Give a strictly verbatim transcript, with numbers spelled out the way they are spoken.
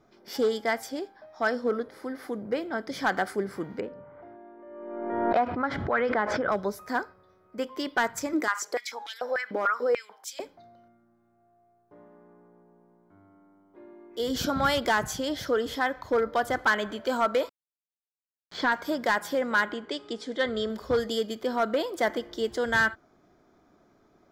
সেই গাছে হয় হলুদ ফুল ফুটবে নয়তো সাদা ফুল ফুটবে। এক মাস পরে গাছের অবস্থা দেখতেই পাচ্ছেন, গাছটা ঝোপালো হয়ে বড় হয়ে উঠছে। এই সময়ে গাছে সরিষার খোল পচা পানি দিতে হবে, সাথে গাছের মাটিতে কিছুটা নিম খোল দিয়ে দিতে হবে যাতে কেঁচো না